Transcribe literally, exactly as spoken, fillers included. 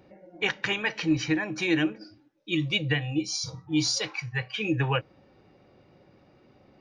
إقيم أكن كرا تيرمد يلدي دانيس يساك ذاكين ذوات